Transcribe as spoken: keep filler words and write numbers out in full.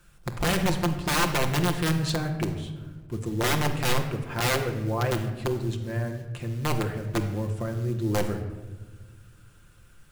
The part has been played by many famous actors, but the long account of how and why he killed his man can never have been more finely delivered.